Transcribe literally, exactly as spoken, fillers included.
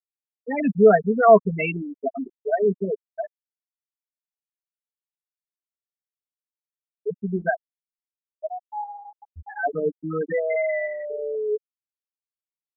That is good. These are all Canadian zombies, right? So what should do that? Have a good day.